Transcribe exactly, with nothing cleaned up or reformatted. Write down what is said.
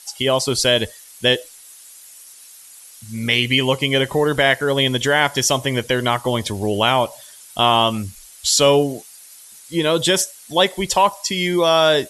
He also said that maybe looking at a quarterback early in the draft is something that they're not going to rule out. Um, so, you know, just like we talked to you uh,